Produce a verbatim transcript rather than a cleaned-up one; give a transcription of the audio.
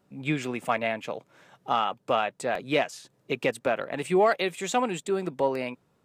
usually financial. Uh, but uh, yes, it gets better. And if you are, if you're someone who's doing the bullying,